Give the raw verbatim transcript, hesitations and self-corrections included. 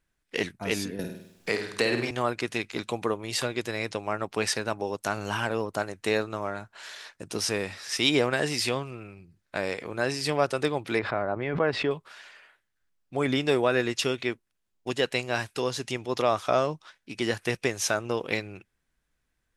El, Así el, es. el término al que te, que el compromiso al que tenés que tomar no puede ser tampoco tan largo, tan eterno, ¿verdad? Entonces, sí, es una decisión, eh, una decisión bastante compleja, ¿verdad? A mí me pareció muy lindo igual el hecho de que vos ya tengas todo ese tiempo trabajado y que ya estés pensando